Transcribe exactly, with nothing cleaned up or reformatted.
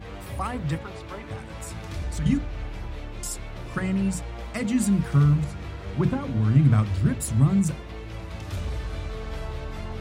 five different spray patterns, so you crannies, edges, and curves without worrying about drips, runs,